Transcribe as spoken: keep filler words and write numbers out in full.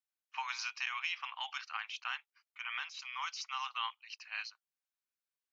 Volgens de theorie van Albert Einstein kunnen mensen nooit sneller dan het licht reizen.